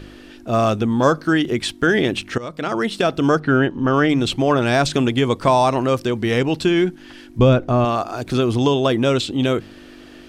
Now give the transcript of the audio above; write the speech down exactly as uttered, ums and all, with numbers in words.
Uh, the Mercury Experience truck. And I reached out to Mercury Marine this morning and asked them to give a call. I don't know if they'll be able to, but because uh, it was a little late notice, you know,